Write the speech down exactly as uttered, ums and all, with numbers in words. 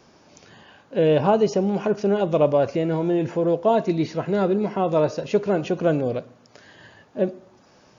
آه هذا يسموه محرك ثنائي الضربات، لأنه من الفروقات اللي شرحناها بالمحاضرة. شكرا شكرا نورة.